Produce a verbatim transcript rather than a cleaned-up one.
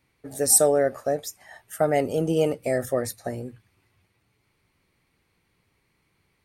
of the solar eclipse from an Indian Air Force plane.